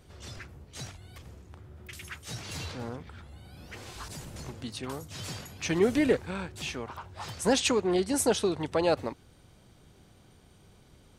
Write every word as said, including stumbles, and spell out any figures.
Так. Убить его. Че, не убили? А, черт. Знаешь, что, вот мне единственное, что тут непонятно.